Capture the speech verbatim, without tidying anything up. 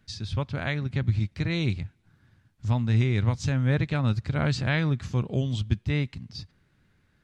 Dus wat we eigenlijk hebben gekregen van de Heer. Wat zijn werk aan het kruis eigenlijk voor ons betekent.